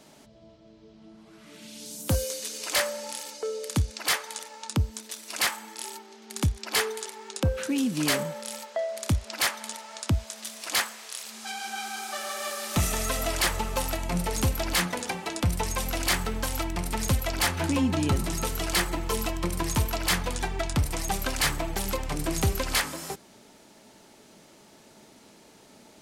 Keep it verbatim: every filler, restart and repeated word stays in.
Preview. Preview.